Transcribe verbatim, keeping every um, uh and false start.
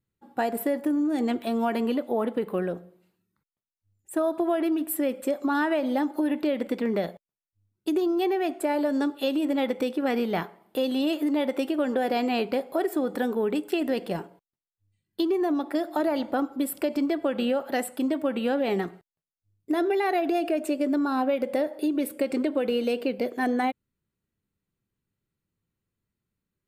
പരിസരത്തു നിന്ന് തന്നെ എങ്ങോടെങ്കിലും ഓടിപ്പോയിക്കൊള്ളൂ. സോപ്പ് പൊടി മിക്സ് വെച്ച് മാവെല്ലാം ഉരുട്ടിയെടുത്തിട്ടുണ്ട്. ഇതിങ്ങനെ വെച്ചാലൊന്നും എലി ഇതിനടുത്തേക്ക് വരില്ല. എലിയെ ഇതിനടുത്തേക്ക് കൊണ്ടുവരാനായിട്ട് ഒരു സൂത്രം കൂടി ചെയ്തു വയ്ക്കാം. ഇനി നമുക്ക് ഒരൽപ്പം ബിസ്ക്കറ്റിൻ്റെ പൊടിയോ റസ്കിൻ്റെ പൊടിയോ വേണം. നമ്മൾ ആ റെഡിയാക്കി വെച്ചേക്കുന്ന മാവെടുത്ത് ഈ ബിസ്ക്കറ്റിൻ്റെ പൊടിയിലേക്ക് ഇട്ട് നന്നായി